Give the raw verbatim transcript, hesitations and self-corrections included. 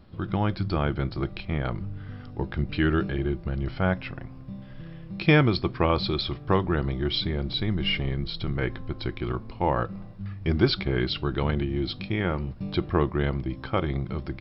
we're going to dive into the C A M, or Computer-Aided Manufacturing. C A M is the process of programming your C N C machines to make a particular part. In this case, we're going to use C A M to program the cutting of the